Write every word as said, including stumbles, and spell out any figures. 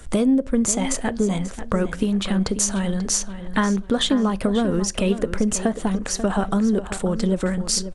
Then the princess at length broke the enchanted silence, and, blushing like a rose, gave the prince her thanks for her unlooked-for deliverance.